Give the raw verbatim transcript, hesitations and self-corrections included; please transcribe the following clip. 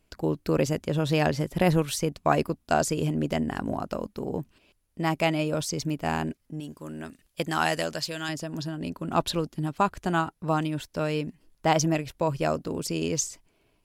kulttuuriset ja sosiaaliset resurssit vaikuttaa siihen, miten nämä muotoutuu. Nämäkään ei ole siis mitään, niin kuin, että nämä ajateltaisiin jonain semmoisena niin kuin absoluuttisena faktana, vaan just toi, tämä esimerkiksi pohjautuu siis